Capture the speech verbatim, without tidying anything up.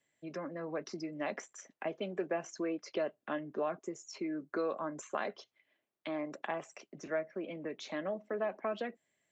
you don't know what to do next, I think the best way to get unblocked is to go on Slack and ask directly in the channel for that project.